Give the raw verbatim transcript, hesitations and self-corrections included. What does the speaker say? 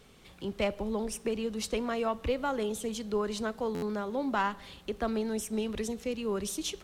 em pé por longos períodos tem maior prevalência de dores na coluna lombar e também nos membros inferiores. Esse tipo